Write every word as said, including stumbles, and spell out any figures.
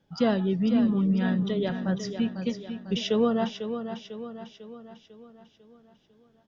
byayo biri mu nyanja ya Pacifique bishobora